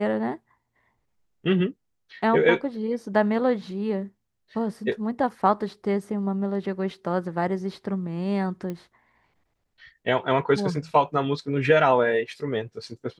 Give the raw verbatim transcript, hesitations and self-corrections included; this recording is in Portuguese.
né? Uhum. É um Eu, eu, pouco disso, da melodia. Pô, eu eu- sinto muita falta de ter, assim, uma melodia gostosa, vários instrumentos. é, é uma coisa que eu Pô, sinto falta na música no geral, é instrumento. Eu sinto que as